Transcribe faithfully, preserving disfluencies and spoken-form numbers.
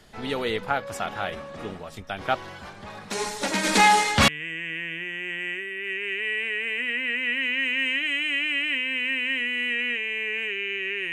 วี โอ เอ ภาคภาษาไทยกรุงวอชิงตันครับ